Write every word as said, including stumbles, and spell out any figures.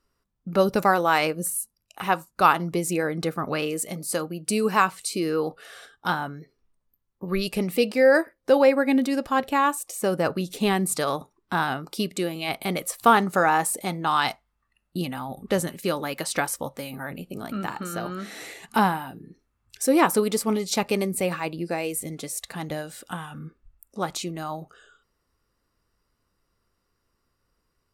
both of our lives have gotten busier in different ways. And so we do have to um, reconfigure the way we're going to do the podcast so that we can still um, keep doing it. And it's fun for us and not, you know, doesn't feel like a stressful thing or anything like mm-hmm. that. So, um, so yeah, so we just wanted to check in and say hi to you guys and just kind of um, let you know